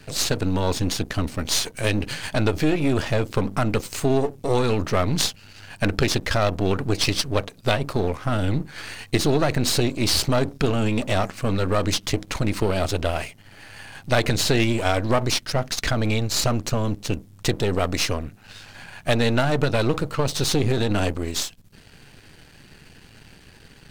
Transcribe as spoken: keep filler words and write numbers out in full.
seven miles in circumference. And, and the view you have from under four oil drums and a piece of cardboard, which is what they call home, is all they can see is smoke billowing out from the rubbish tip twenty-four hours a day. They can see uh, rubbish trucks coming in sometime to tip their rubbish on. And their neighbour, they look across to see who their neighbour is.